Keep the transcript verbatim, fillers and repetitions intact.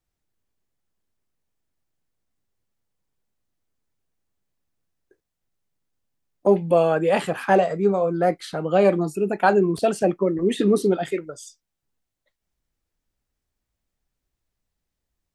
اوبا، دي اخر حلقه دي ما اقولكش هتغير نظرتك عن المسلسل كله، مش الموسم الاخير بس.